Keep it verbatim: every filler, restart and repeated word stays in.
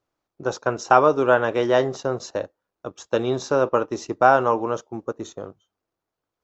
Descansava durant aquell any sencer, abstenint-se de participar en algunes competicions.